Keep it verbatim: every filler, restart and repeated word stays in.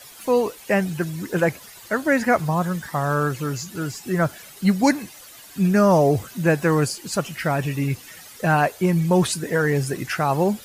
full, and the like everybody's got modern cars. There's there's you know you wouldn't know that there was such a tragedy uh, in most of the areas that you travel.